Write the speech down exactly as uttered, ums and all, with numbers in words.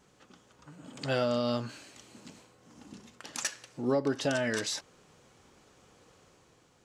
Uh, rubber tires.